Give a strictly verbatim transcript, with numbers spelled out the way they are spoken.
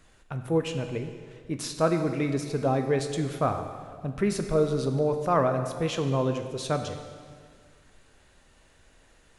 Unfortunately, its study would lead us to digress too far and presupposes a more thorough and special knowledge of the subject.